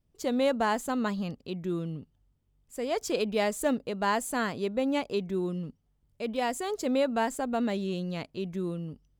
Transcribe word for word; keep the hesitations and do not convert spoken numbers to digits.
kyɛm ebaasa ma hɛn aduonu. Sɛ yɛkyɛ aduasam ebaasa a yɛbɛnya aduonu. Aduasa nkyɛm ebaasa ba ma yɛnya aduonu.